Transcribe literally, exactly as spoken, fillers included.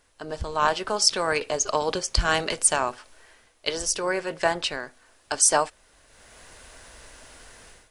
a mythological story as old as time itself. It is a story of adventure, of self